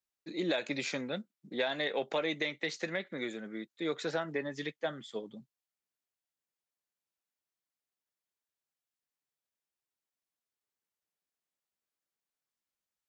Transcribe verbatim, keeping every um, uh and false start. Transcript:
İlla ki düşündün. Yani o parayı denkleştirmek mi gözünü büyüttü yoksa sen denizcilikten mi soğudun?